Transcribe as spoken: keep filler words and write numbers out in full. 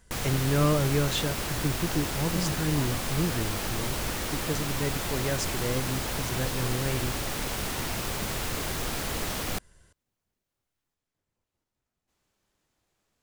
And you know, Alyosha, I've been thinking all this time you were angry with me because of the day before yesterday and because of that young lady.